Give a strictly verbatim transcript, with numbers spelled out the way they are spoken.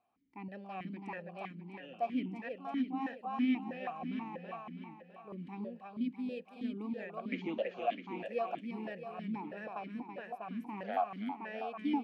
การทำงานประจำเนี่ยจะเห็นชัดมากว่าแม่ของเราแม่เนี่ยรวมทั้งพี่ๆที่ร่วมงานไปเที่ยวกับเพื่อนไปเที่ยวกับเพื่อนแบบว่าไปพบปะสังสรรค์ไปเที่ยว